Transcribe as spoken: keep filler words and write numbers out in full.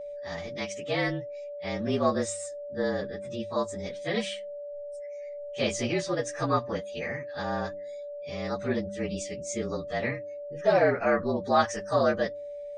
uh, hit next again, and leave all this, the, the, the defaults, and hit finish. Okay, so here's what it's come up with here, uh, and I'll put it in three D so we can see it a little better. We've got our, our little blocks of color, but